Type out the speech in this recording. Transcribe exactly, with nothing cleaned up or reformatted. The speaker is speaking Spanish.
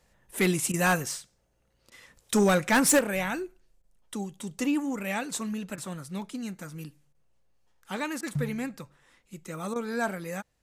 Felicidades. Tu alcance real, tu, tu tribu real son mil personas, no quinientas mil. Hagan ese experimento y te va a doler la realidad.